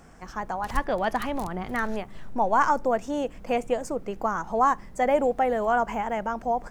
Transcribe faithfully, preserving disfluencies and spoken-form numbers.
นะคะแต่ว่าถ้าเกิดว่าจะให้หมอแนะนำเนี่ยหมอว่าเอาตัวที่เทสเยอะสุดดีกว่าเพราะว่าจะได้รู้ไปเลยว่าเราแพ้อะไรบ้างเพราะว่า